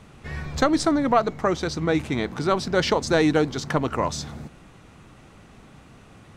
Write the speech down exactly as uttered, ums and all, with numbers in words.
Tell me something about the process of making it, because obviously there are shots there you don't just come across.